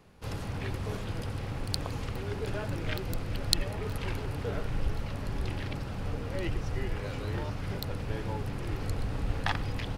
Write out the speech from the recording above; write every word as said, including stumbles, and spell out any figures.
Yeah, you can scoot it. That's a big old